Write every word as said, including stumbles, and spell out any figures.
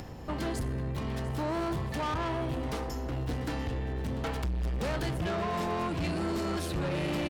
Well, it's no use waiting.